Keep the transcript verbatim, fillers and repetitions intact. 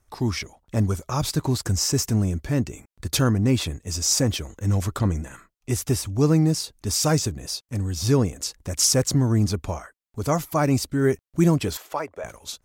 crucial. And with obstacles consistently impending, determination is essential in overcoming them. It's this willingness, decisiveness, and resilience that sets Marines apart. With our fighting spirit, we don't just fight battles,